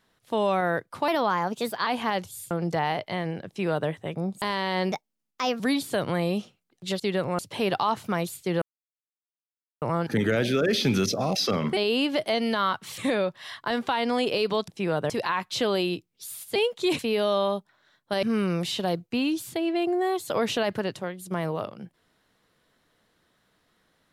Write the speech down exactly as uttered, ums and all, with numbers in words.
for quite a while because I had loan debt and a few other things. And I recently just student loans paid off my student loan. Congratulations. That's awesome. Save and not feel. I'm finally able to few other to actually think you feel like, hmm, should I be saving this or should I put it towards my loan?